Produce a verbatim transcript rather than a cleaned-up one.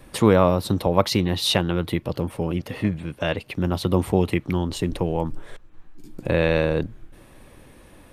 tror jag som tar vacciner känner väl typ att de får inte huvudvärk, men alltså de får typ någon symptom. Eh,